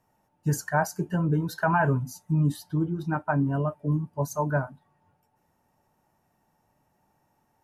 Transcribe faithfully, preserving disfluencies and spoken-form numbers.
Descasque também os camarões e misture-os na panela com um pó salgado.